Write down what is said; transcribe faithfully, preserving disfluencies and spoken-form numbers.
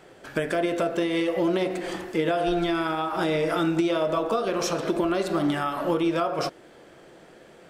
Prekarietate honek eragina handia dauka, gero sartuko naiz, baina hori da